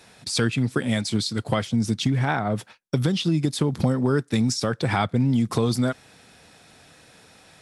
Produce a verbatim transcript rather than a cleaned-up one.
searching for answers to the questions that you have, eventually you get to a point where things start to happen and you close in that